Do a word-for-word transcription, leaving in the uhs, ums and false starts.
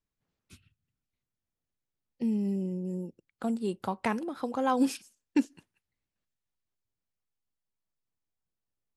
Ừm, con gì có cánh mà không có lông?